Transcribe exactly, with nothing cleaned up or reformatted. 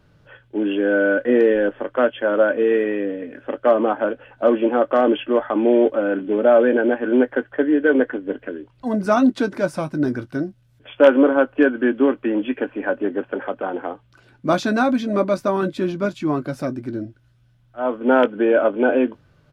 وجا اي فرقات شارع اي فرقه ماهر او جنها قام شلوحه مو الدورا وين نهل نكز كبيده نكز كبيد ونزعن تشد كاسات نغرتن تشتاج مرها تيد بدور بينجي كسي هات يغرتن حتى عنها باشه نابش ما بس طبعا تجبر شي وان كاسات دقرن ابناد بابناء